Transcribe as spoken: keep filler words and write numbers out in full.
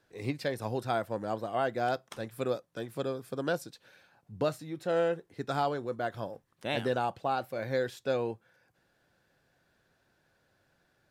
And he changed the whole tire for me. I was like, all right, God, thank you for the thank you for the for the message. Busted U-turn, hit the highway, went back home. Damn. And then I applied for a Harris Stowe.